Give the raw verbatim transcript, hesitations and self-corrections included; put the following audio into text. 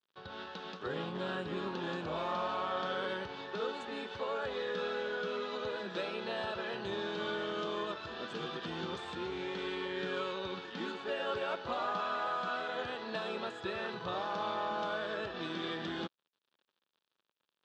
Bring a human heart, those before you, they never knew until the deal was sealed. You failed your part, now you must stand part. Me and you.